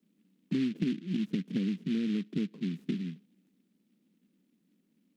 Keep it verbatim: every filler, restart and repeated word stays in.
另辟一个traditional local cuisine.